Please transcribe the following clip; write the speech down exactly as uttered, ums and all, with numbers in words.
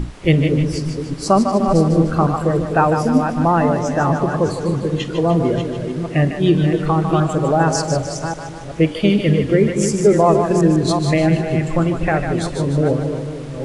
In East, some of whom would come for a thousand miles down the coast of British Columbia, and even the confines of Alaska. They came in great cedar log canoes manned with twenty paddlers or more.